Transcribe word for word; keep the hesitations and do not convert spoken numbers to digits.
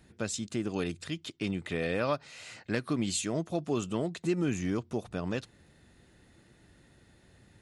capacités hydroélectriques et nucléaires. La Commission propose donc des mesures pour permettre